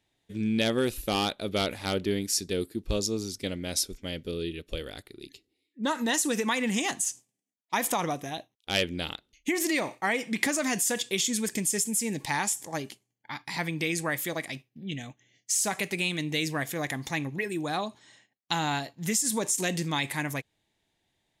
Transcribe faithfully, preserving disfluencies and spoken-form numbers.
never thought about how doing Sudoku puzzles is going to mess with my ability to play Rocket League. Not mess with, it might enhance. I've thought about that. I have not. Here's the deal, all right? Because I've had such issues with consistency in the past, like uh, having days where I feel like I, you know, suck at the game and days where I feel like I'm playing really well, uh, this is what's led to my kind of like